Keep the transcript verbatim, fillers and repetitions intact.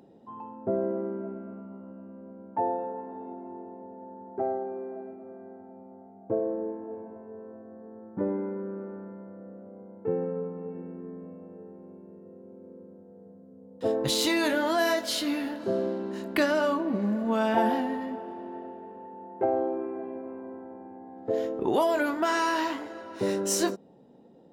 I shouldn't let you go. Why? What am I supposed